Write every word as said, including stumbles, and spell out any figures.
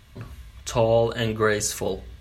Tall and graceful.